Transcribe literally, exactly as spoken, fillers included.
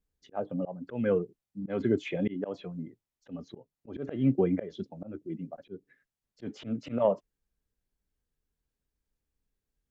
其他什么老板都没有没有这个权利要求你这么做。我觉得在英国应该也是同样的规定吧，就就听听到。